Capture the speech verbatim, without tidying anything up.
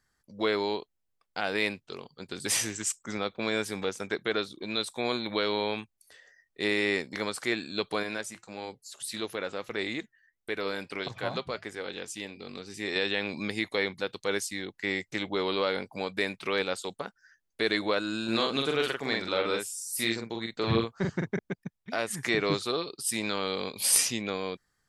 huevo adentro. Entonces es una combinación bastante, pero es- no es como el huevo, eh, digamos que lo ponen así como si lo fueras a freír, pero dentro del caldo Ajá. para que se vaya haciendo. No sé si allá en México hay un plato parecido que, que el huevo lo hagan como dentro de la sopa, pero igual no, no te lo recomiendo. La verdad, sí es un poquito asqueroso si no, si no.